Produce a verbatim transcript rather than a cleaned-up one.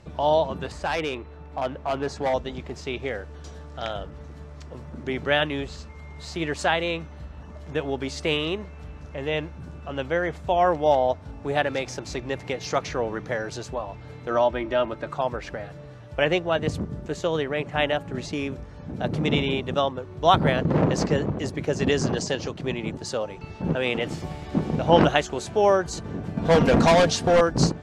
all of the siding on, on this wall that you can see here. Um, it'll be brand new cedar siding that will be stained, and then on the very far wall we had to make some significant structural repairs as well. They're all being done with the Commerce Grant. But I think why this facility ranked high enough to receive a community development block grant is, is because it is an essential community facility. I mean, it's the home to high school sports, home to college sports,